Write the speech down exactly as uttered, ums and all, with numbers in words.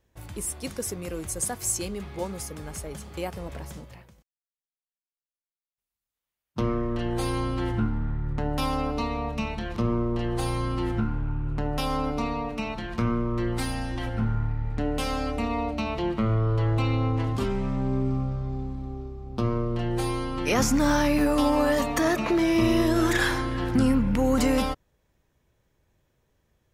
И скидка суммируется со всеми бонусами на сайте. Приятного просмотра! Я знаю, этот мир не будет